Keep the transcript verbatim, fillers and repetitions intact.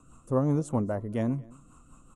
Throwing this one back again.